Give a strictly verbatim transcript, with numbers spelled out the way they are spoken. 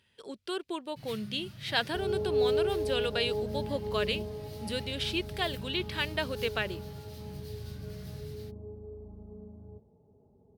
উত্তর পূর্ব কোণটি সাধারণত মনোরম জলবায়ু উপভোগ করে, যদিও শীতকালগুলি ঠান্ডা হতে পারে।